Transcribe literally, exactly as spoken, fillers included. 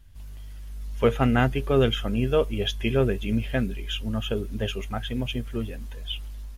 Fue fanático del sonido y estilo de Jimi Hendrix, uno de sus máximos influyentes.